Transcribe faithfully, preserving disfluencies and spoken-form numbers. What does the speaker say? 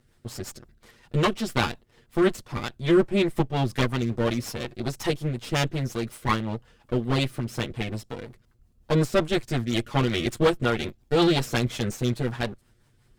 system. And not just that, for its part, European football's governing body said it was taking the Champions League final away from Saint Petersburg. On the subject of the economy, it's worth noting, earlier sanctions seem to have had